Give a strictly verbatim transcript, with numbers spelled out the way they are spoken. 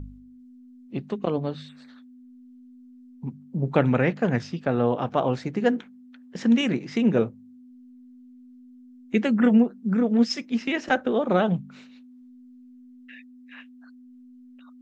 Itu kalau nggak bukan mereka nggak sih, kalau apa All City kan sendiri single. Itu grup grup musik isinya satu orang.